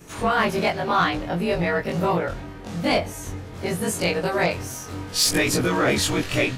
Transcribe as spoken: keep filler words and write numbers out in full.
try to get in the mind of the American voter. This is the State of the Race. State of the Race with Kate